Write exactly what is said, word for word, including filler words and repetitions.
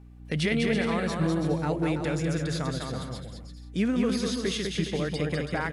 A genuine and honest move will outweigh dozens of dishonest ones. Even the most suspicious people are taken aback